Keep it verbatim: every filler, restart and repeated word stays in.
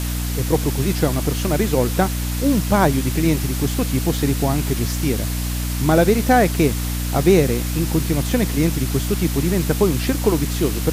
è proprio così, cioè una persona risolta, un paio di clienti di questo tipo se li può anche gestire. Ma la verità è che avere in continuazione clienti di questo tipo diventa poi un circolo vizioso,